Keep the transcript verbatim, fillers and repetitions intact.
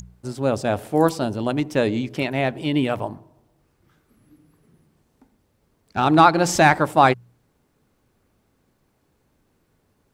as well. So I have four sons, and let me tell you, you can't have any of them. I'm not going to sacrifice